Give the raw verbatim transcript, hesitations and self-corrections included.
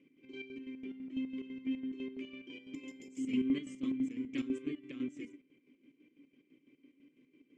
Sing the songs and dance the dances.